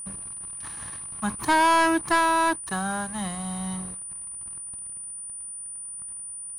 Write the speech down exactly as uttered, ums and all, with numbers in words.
また歌ったね。